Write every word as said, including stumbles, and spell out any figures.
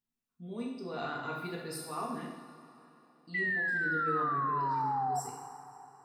muito a a vida pessoal, né, e um pouquinho do meu amor pela Disney com você.